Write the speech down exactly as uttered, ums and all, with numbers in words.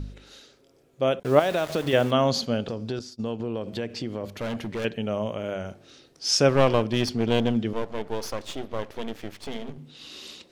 But right after the announcement of this noble objective of trying to get, you know, uh, several of these Millennium Development Goals achieved by twenty fifteen,